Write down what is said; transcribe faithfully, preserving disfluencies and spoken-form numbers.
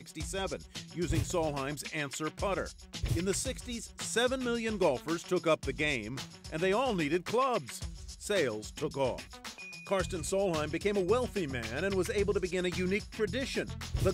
sixty-seven, using Solheim's Answer putter. In the sixties, seven million golfers took up the game, and they all needed clubs. Sales took off. Karsten Solheim became a wealthy man and was able to begin a unique tradition, the